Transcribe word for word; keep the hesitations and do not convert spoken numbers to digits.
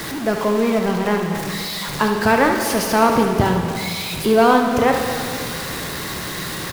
de com era de gran. Encara s'estava pintant i va entrar